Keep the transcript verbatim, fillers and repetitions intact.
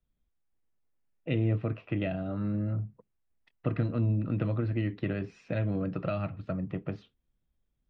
Eh, porque quería, mm, porque un, un- un tema curioso que yo quiero es en algún momento trabajar justamente, pues,